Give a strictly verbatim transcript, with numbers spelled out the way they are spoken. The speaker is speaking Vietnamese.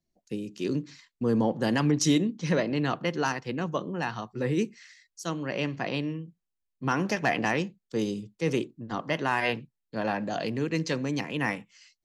thì kiểu mười một giờ năm mươi chín các bạn nên nộp deadline thì nó vẫn là hợp lý. Xong rồi em phải mắng các bạn đấy vì cái việc nộp deadline gọi là đợi nước đến chân mới nhảy này.